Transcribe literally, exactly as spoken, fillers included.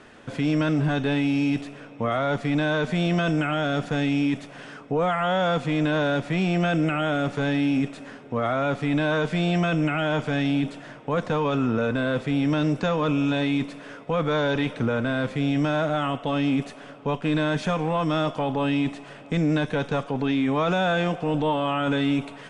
فيمن هديت وعافنا فيمن عافيت وعافنا فيمن عافيت وعافنا فيمن عافيت وتولنا فيمن توليت وبارك لنا فيما أعطيت وقنا شر ما قضيت إنك تقضي ولا يقضى عليك